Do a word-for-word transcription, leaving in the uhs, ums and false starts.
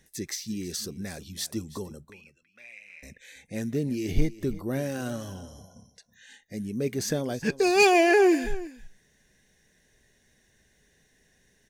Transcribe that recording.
Six years from now, you still gonna be the man. And then you hit the ground and you make it sound like, ah!